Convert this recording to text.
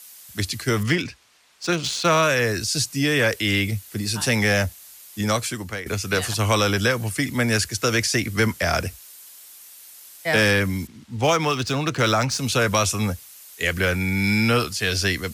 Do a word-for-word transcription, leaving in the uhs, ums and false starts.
hvis de kører vildt, så, så, øh, så stiger jeg ikke. Fordi så Nej. tænker jeg, de er nok psykopater, så derfor ja. så holder jeg lidt lav profil, men jeg skal stadigvæk se, hvem er det. Ja. Øhm, hvorimod, hvis der er nogen, der kører langsomt, så er jeg bare sådan, jeg bliver nødt til at se, hvem